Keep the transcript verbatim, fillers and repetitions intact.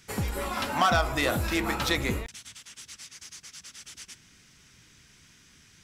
Mother's Day, keep it jiggy.